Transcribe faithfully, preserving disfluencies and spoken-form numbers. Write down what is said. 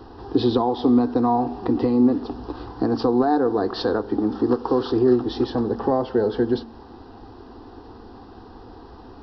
This is also methanol containment, and it's a ladder-like setup. You can, if you look closely here, you can see some of the cross rails here. Just